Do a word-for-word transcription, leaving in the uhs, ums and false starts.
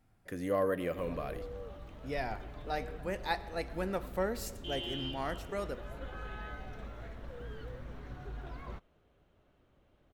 Because you're already a homebody. Yeah, like when I, like when the first, like in March, bro, the